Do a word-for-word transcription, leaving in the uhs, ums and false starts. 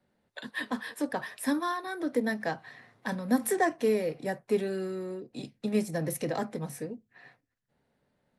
あ、そっか、サマーランドってなんか、あの、夏だけやってるイイメージなんですけど、合ってます？